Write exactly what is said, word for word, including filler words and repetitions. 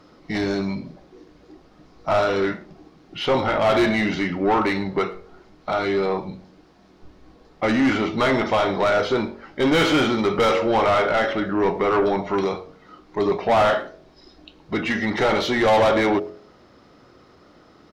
and I somehow, I didn't use these wording, but I um, I use this magnifying glass, and and this isn't the best one. I actually drew a better one for the for the plaque, but you can kind of see all I did with